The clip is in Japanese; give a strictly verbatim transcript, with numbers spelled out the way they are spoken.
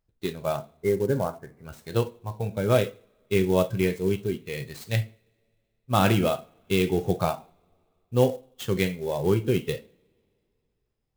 っていうのが英語でもあったりしますけど、まあ、今回は英語はとりあえず置いといてですね、まあ、あるいは英語他の諸言語は置いといて、